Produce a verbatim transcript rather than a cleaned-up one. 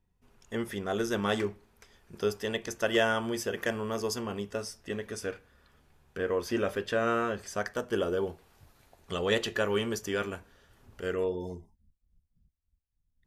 en finales de mayo. Entonces tiene que estar ya muy cerca, en unas dos semanitas tiene que ser. Pero sí, la fecha exacta te la debo. La voy a checar, voy a investigarla. Pero